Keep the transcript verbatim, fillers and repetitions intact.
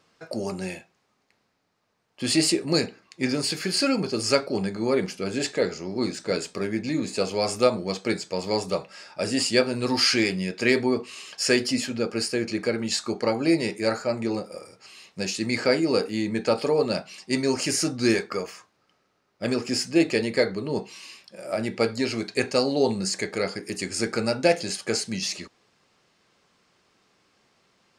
законы. То есть, если мы идентифицируем этот закон и говорим, что а здесь как же, вы искали справедливость, аз воздам, у вас принцип аз воздам, а здесь явное нарушение, требую сойти сюда представителей кармического управления и архангела, значит, и Михаила, и Метатрона, и Мелхиседеков. А Мелхиседеки, они как бы, ну, они поддерживают эталонность как раз этих законодательств космических.